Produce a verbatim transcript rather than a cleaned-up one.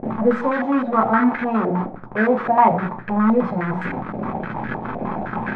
The soldiers were untrained, ill-fed, and mutinous.